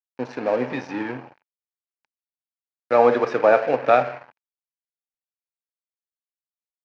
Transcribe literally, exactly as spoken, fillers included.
um sinal invisível para onde você vai apontar